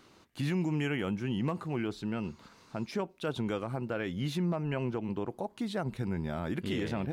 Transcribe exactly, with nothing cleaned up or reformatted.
기준금리를 연준이 이만큼 올렸으면 한 취업자 증가가 한 달에 이십만 명 정도로 꺾이지 않겠느냐 이렇게 예. 예상을